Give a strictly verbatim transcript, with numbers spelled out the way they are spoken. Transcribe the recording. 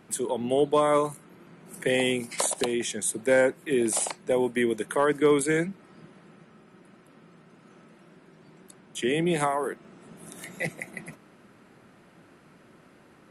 to a mobile paying station. So that is that will be where the card goes in. Jamie Howard.